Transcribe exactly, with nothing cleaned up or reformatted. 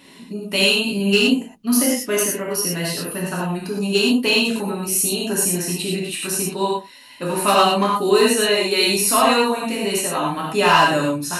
Entende, ninguém, não sei se vai ser pra você, mas eu pensava muito, ninguém entende como eu me sinto, assim, no sentido de, tipo assim, pô, eu vou falar alguma coisa e aí só eu vou entender, sei lá, uma piada, um